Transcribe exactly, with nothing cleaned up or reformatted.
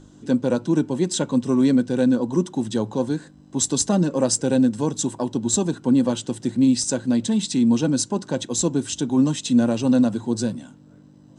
temperatury powietrza kontrolujemy tereny ogródków działkowych, pustostany oraz tereny dworców autobusowych, ponieważ to w tych miejscach najczęściej możemy spotkać osoby w szczególności narażone na wychłodzenia.